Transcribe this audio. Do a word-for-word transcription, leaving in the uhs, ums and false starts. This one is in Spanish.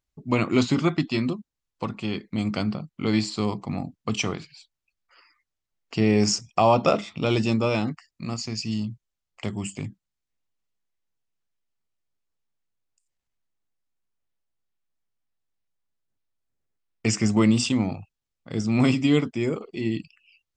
Bueno, lo estoy repitiendo porque me encanta. Lo he visto como ocho veces. Que es Avatar, la leyenda de Aang. No sé si te guste. Es que es buenísimo. Es muy divertido y